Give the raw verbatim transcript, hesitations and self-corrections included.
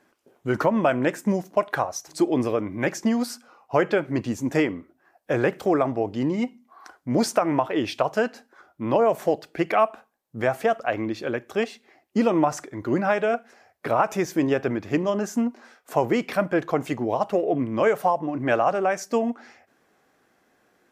Willkommen beim Next Move Podcast zu unseren Next News, heute mit diesen Themen. Elektro-Lamborghini, Mustang Mach-E startet, neuer Ford Pickup, wer fährt eigentlich elektrisch, Elon Musk in Grünheide, Gratis-Vignette mit Hindernissen, V W krempelt Konfigurator um neue Farben und mehr Ladeleistung,